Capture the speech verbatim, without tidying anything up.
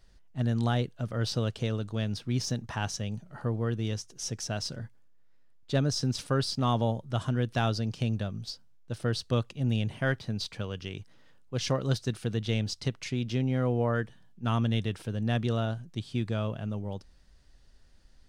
and in light of Ursula K. Le Guin's recent passing, her worthiest successor. Jemison's first novel, The Hundred Thousand Kingdoms, the first book in the Inheritance trilogy, was shortlisted for the James Tiptree Junior Award, nominated for the Nebula, the Hugo, and the World.